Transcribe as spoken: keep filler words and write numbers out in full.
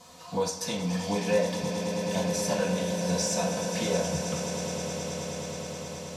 was tinged with red, and suddenly the sun appeared.